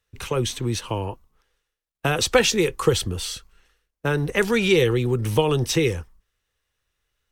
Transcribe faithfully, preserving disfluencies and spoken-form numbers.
close to his heart, uh, especially at Christmas. And every year he would volunteer